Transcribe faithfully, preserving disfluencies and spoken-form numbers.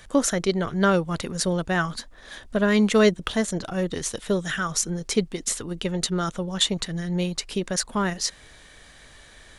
Of course I did not know what it was all about, but I enjoyed the pleasant odours that filled the house and the tidbits that were given to Martha Washington and me to keep us quiet.